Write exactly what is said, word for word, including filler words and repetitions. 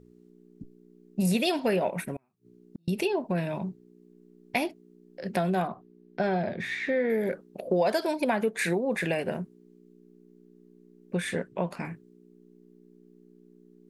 一定会有是吗？一定会有。哎，呃等等，呃，是活的东西吗？就植物之类的？不是。OK。